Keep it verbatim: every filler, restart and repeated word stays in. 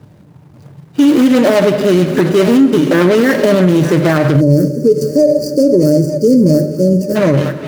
He even advocated forgiving the earlier enemies of Valdemar, which helped stabilize Denmark internally.